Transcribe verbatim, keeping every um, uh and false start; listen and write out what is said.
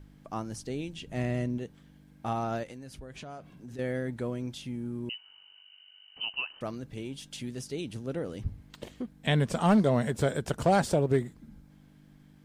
on the stage, and uh, in this workshop, they're going to from the page to the stage, literally. And it's ongoing. It's a it's a class that'll be